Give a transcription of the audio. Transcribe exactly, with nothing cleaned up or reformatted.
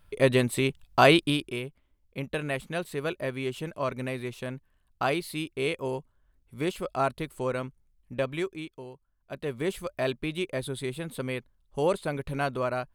agency I E A, international civil aviation organisation ਆਈ ਸੀ ਏ ਓ, ਵਿਸ਼ਵ ਆਰਥਿਕ form W ਈ ਓ ਅਤੇ ਵਿਸ਼ਵ ਐੱਲ ਪੀ ਜੀ ਐਸੋਸੀਏਸ਼ਨ ਸਮੇਤ ਹੋਰ ਸੰਗਠਨਾਂ ਦੁਆਰਾ